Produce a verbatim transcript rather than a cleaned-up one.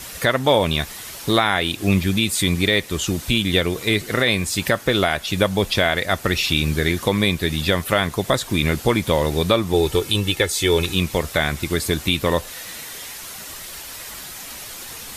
Carbonia. L'A I, un giudizio indiretto su Pigliaru e Renzi, Cappellacci da bocciare a prescindere. Il commento è di Gianfranco Pasquino, il politologo, dal voto indicazioni importanti. Questo è il titolo.